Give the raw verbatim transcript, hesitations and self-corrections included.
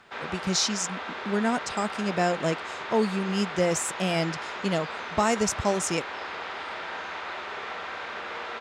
because she's, we're not talking about like, oh, you need this and, you know, buy this policy.